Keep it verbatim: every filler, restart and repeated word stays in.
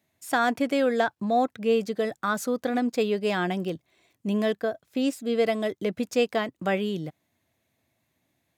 സാധ്യതയുള്ള മോർട്ട്ഗേജുകൾ ആസൂത്രണം ചെയ്യുകയാണെങ്കിൽ നിങ്ങൾക്ക് ഫീസ് വിവരങ്ങൾ ലഭിച്ചേക്കാൻ വഴിയില്ല.